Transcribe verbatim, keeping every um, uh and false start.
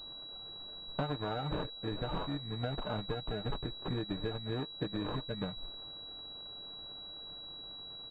En revanche, les archives nous montrent un gameplay respectueux des armées et des citadins.